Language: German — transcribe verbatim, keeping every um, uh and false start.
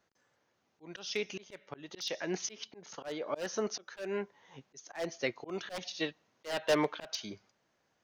Unterschiedliche politische Ansichten frei äußern zu können, ist eines der Grundrechte der Demokratie.